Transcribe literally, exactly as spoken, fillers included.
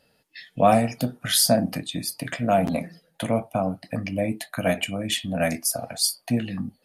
While the percentage is declining, dropout and late graduation rates are still